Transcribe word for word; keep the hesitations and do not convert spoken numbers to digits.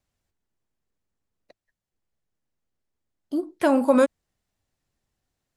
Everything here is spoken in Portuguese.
Então, como eu